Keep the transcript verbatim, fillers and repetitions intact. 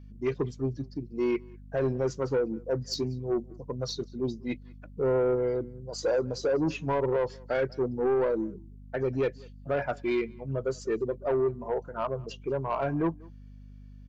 بياخد الفلوس دي كتير ليه؟ هل الناس مثلا اللي قد سنه بتاخد نفس الفلوس دي؟ آه، ما سأل- ما سألوش مرة في حياتهم هو الحاجة ديت رايحة فين؟ هم بس يا دوبك أول ما هو كان عمل مشكلة مع أهله